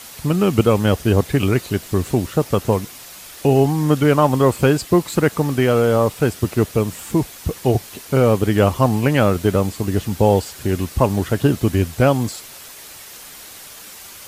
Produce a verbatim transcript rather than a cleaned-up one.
Men nu bedömer jag att vi har tillräckligt för att fortsätta ett tag. Om du är en användare av Facebook så rekommenderar jag Facebookgruppen F U P och övriga handlingar. Det är den som ligger som bas till Palmemordsarkivet och det är den